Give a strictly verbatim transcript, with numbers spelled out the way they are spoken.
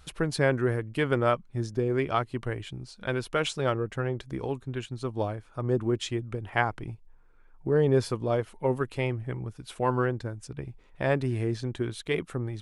Prince Andrew had given up his daily occupations, and especially on returning to the old conditions of life amid which he had been happy, weariness of life overcame him with its former intensity, and he hastened to escape from these